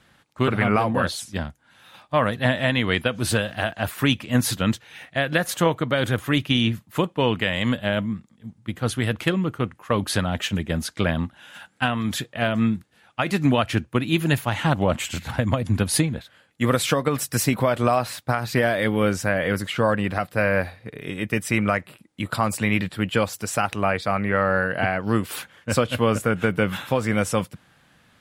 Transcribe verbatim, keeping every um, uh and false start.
Could have been a lot worse. worse. Yeah. All right. Uh, anyway, that was a, a freak incident. Uh, let's talk about a freaky football game um, because we had Kilmacud Crokes in action against Glen. And um, I didn't watch it, but even if I had watched it, I mightn't have seen it. You would have struggled to see quite a lot, Pat. Yeah, it was uh, it was extraordinary. You'd have to. It did seem like you constantly needed to adjust the satellite on your uh, roof. Such was the, the, the fuzziness of the